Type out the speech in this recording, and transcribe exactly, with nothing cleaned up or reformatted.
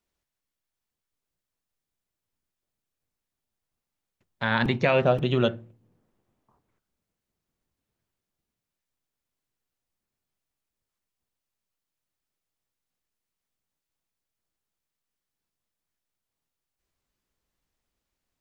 À anh đi chơi thôi, đi du lịch.